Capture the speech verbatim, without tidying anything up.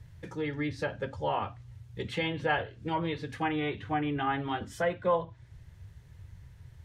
reset the clock. It changed that. Normally it's a twenty-eight, twenty-nine month cycle.